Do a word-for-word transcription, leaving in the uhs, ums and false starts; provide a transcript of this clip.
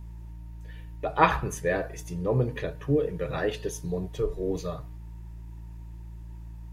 Beachtenswert ist die Nomenklatur im Bereich des Monte Rosa.